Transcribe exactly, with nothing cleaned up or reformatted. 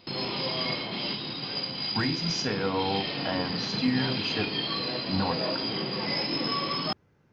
Raise the sail and steer the ship northward.